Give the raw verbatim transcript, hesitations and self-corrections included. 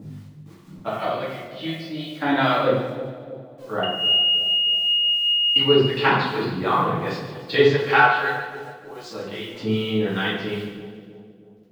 Uh, like a cutesy kind of like. Right. He was the cast was young, I guess. Jason Patric was like eighteen or nineteen.